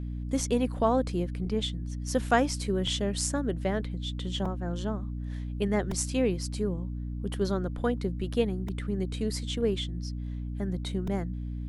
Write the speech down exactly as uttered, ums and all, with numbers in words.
This inequality of conditions sufficed to assure some advantage to Jean Valjean in that mysterious duel which was on the point of beginning between the two situations and the two men.